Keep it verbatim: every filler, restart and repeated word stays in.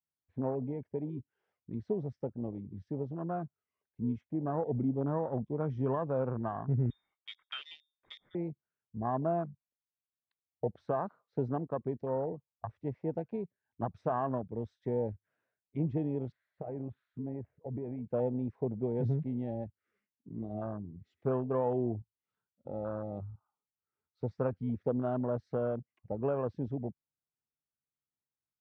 technologie, které nejsou zas tak nový. Když si vezmeme knížky mého oblíbeného autora Žila Verna, mm-hmm. máme obsah, seznam kapitol a v těch je taky napsáno prostě inženýr Cyrus Smith objeví tajemný vchod do jeskyně, mm-hmm. Spildrow uh, se ztratí v temném lese. Takhle vlastně jsou